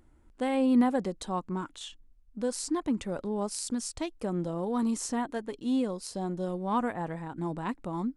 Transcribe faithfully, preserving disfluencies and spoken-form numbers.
They never did talk much. The snapping turtle was mistaken, though, when he said that the eels and the water adder had no backbone.